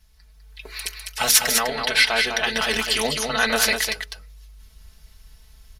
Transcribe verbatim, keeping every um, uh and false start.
Was genau unterscheidet eine Religion von einer Sekte?